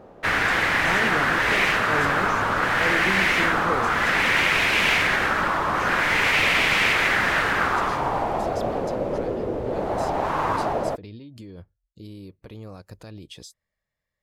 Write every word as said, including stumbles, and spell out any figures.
религию и приняла католичество.